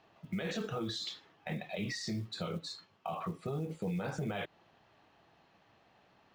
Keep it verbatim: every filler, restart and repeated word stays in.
Metapost and asymptotes are preferred for mathematics